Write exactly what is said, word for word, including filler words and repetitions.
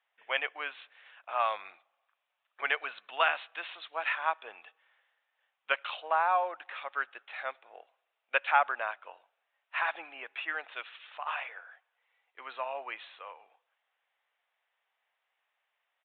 When it was, um, when it was blessed, this is what happened. The cloud covered the temple, the tabernacle, having the appearance of fire. It was always so.